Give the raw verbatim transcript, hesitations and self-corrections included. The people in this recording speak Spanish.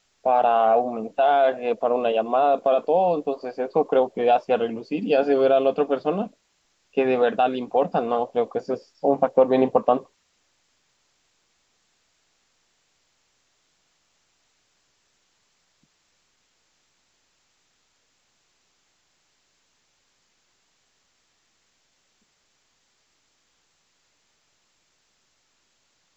para un mensaje, para una llamada, para todo. Entonces eso creo que hace relucir y hace ver a la otra persona que de verdad le importa, ¿no? Creo que ese es un factor bien importante.